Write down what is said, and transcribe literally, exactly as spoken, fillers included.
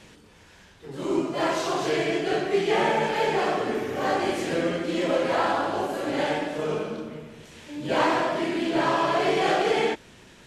Tout a changé depuis hier et la rue a des yeux qui regardent aux fenêtres. Il y a du lilas et il y a des...